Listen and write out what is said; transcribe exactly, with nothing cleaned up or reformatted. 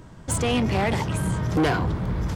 Stay in paradise. No.